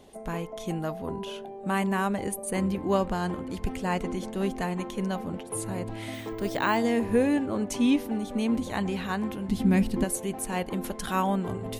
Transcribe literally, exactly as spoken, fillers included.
bei Kinderwunsch. Mein Name ist Sandy Urban und ich begleite dich durch deine Kinderwunschzeit, durch alle Höhen und Tiefen. Ich nehme dich an die Hand und ich möchte, dass du die Zeit im Vertrauen und mit